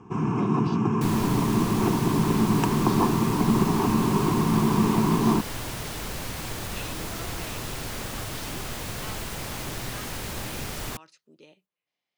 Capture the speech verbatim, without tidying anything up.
بوده